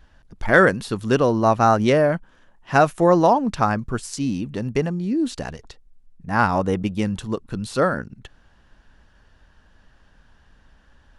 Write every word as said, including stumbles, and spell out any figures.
The parents of little La Valliere have for a long time perceived and been amused at it. Now they begin to look concerned.